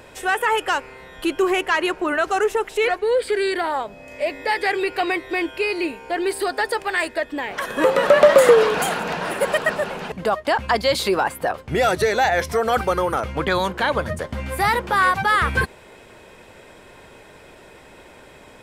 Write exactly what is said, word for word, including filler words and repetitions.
विश्वास आहे का की तू हे कार्य पूर्ण करू शकशील? प्रभू श्रीराम, एकदा जर मी कमिटमेंट केली तर मी स्वतःच पण ऐकत नाही. डॉक्टर अजय श्रीवास्तव. मी अजयला ॲस्ट्रोनॉट बनवणार. मोठे होऊन काय बनायचं? सर पापा.